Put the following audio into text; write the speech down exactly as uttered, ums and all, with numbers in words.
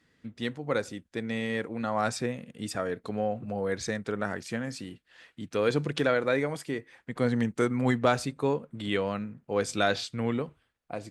un tiempo para así tener una base y saber cómo moverse dentro de las acciones y, y todo eso, porque la verdad digamos que mi conocimiento es muy básico, guión o slash nulo, así